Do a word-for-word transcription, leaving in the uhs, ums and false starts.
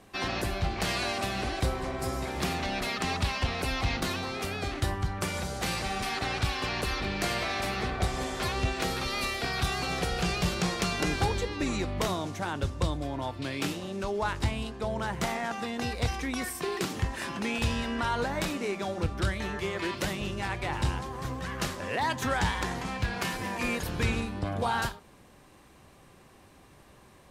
Trying to bum one off me. No, I ain't gonna have any extra, you see. Me and my lady gonna drink everything I got. That's right, it's B Y